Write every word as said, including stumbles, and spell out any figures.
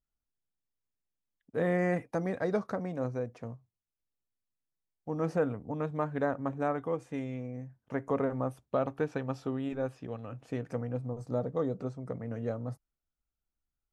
Eh, también hay dos caminos, de hecho. Uno es el, uno es más gra- más largo, si recorre más partes, hay más subidas y bueno, sí, el camino es más largo y otro es un camino ya más.